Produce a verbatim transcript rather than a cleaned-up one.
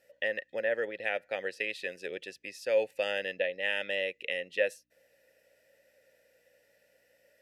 And whenever we'd have conversations, it would just be so fun and dynamic and just